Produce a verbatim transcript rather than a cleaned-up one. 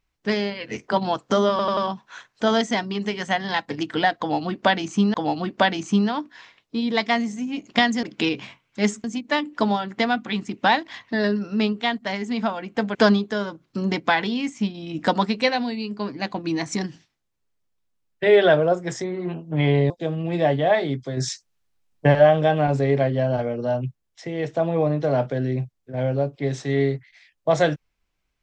pe- como todo, todo ese ambiente que sale en la película, como muy parisino, como muy parisino, y la canci- canción que es cita como el tema principal, eh, me encanta, es mi favorito por tonito de París y como que queda muy bien con la combinación. Sí, la verdad es que sí, eh, estoy muy de allá y pues me dan ganas de ir allá, la verdad. Sí, está muy bonita la peli, la verdad que sí. Pasa el